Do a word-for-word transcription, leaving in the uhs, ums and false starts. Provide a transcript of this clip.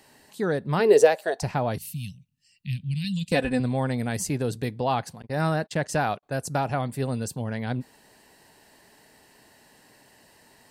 accurate. Mine is accurate to how I feel. And when I look at it in the morning and I see those big blocks, I'm like, oh, that checks out. That's about how I'm feeling this morning. I'm